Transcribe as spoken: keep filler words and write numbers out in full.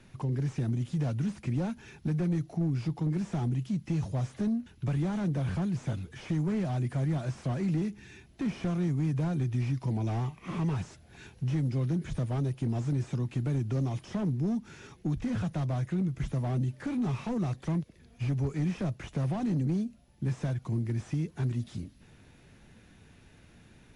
کنگرسی امریکی دا دروست کریا لدمی کو جو کنگرس امریکی تی خواستن بریاران درخل سر شیوه آلیکاریا اسرائیلی تی شر ویدا لدیجی کمالا حماس. جیم جوردن پشتوانه که مازن سروکی بری دونالد ترامپ بو و تی خطابه کرن پشتوانی کرنا حولا ترامپ جبو ایرشا پشتوان نوی لسر کنگرسی امریکی.